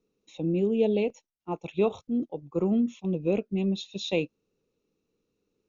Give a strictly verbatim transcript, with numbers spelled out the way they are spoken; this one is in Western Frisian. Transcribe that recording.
famyljelid hat rjochten op grûn fan de wurknimmersfersikering.